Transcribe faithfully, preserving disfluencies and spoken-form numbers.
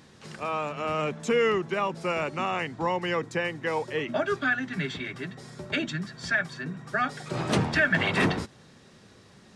Uh, uh, two Delta nine Romeo Tango eight. Autopilot initiated. Agent Samson Brock terminated.